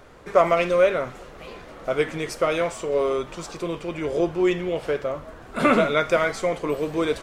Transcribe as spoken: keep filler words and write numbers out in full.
Par Marie-Noël, avec une expérience sur euh, tout ce qui tourne autour du robot et nous en fait. Hein. L'interaction entre le robot et l'être